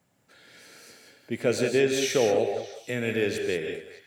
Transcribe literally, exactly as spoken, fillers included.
Because it is Sheol and it is big.